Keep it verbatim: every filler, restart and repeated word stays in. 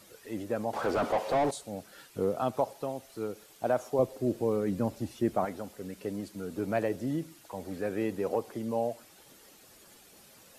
évidemment très importantes, sont euh, importantes euh, à la fois pour euh, identifier par exemple le mécanisme de maladie, quand vous avez des repliements